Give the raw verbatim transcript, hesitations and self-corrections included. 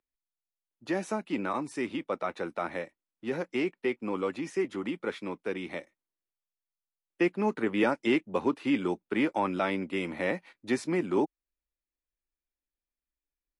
जैसा कि नाम से ही पता चलता है, यह एक टेक्नोलॉजी से जुड़ी प्रश्नोत्तरी है। टेक्नो ट्रिविया एक बहुत ही लोकप्रिय ऑनलाइन गेम है जिसमें लोग